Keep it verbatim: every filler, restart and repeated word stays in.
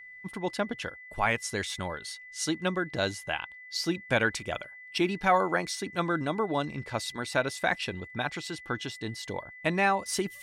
comfortable temperature, quiets their snores. Sleep Number does that. Sleep better together. J D Power ranks Sleep Number number one in customer satisfaction with mattresses purchased in-store. And now, save